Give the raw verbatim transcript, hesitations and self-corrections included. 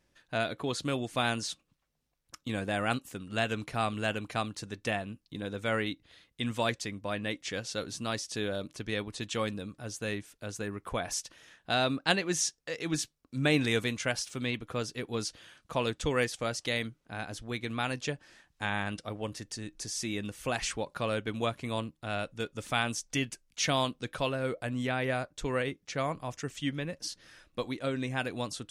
Uh, of course, Millwall fans, you know, their anthem, let them come, let them come to the den. You know, they're very inviting by nature, so it was nice to um, to be able to join them as they've as they request. Um, and it was it was mainly of interest for me because it was Kolo Touré's first game uh, as Wigan manager, and I wanted to to see in the flesh what Kolo had been working on. Uh, the the fans did chant the Kolo and Yaya Touré chant after a few minutes, but we only had it once or